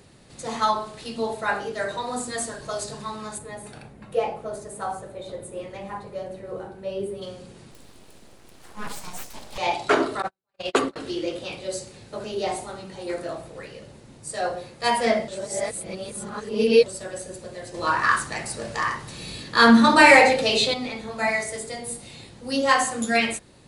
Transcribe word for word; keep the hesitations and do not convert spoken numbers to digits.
to help people from either homelessness or close to homelessness get close to self-sufficiency, and they have to go through amazing process to get from A to B. They can't just, okay, yes, let me pay your bill for you. So that's a process. It needs some services, but there's a lot of aspects with that. Um, homebuyer education and homebuyer assistance. We have some grants